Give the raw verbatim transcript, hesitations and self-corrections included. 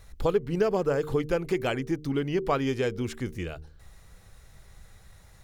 ফলে বিনা বাধায় খৈতানকে গাড়িতে তুলে নিয়ে পালিয়ে যায় দুষ্কৃতীরা।